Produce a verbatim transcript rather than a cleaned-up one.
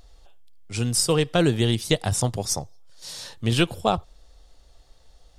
Je ne saurais pas le vérifier à cent pour cent. Mais je crois